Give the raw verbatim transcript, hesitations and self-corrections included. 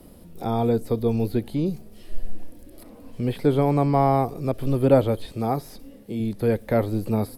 Ale co do muzyki, myślę, że ona ma na pewno wyrażać nas i to, jak każdy z nas